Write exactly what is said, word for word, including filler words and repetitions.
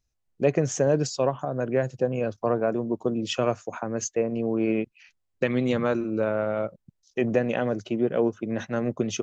لكن السنة دي الصراحة أنا رجعت تاني أتفرج عليهم بكل شغف وحماس تاني. ولامين يامال آه، اداني أمل كبير قوي في إن إحنا ممكن نشوف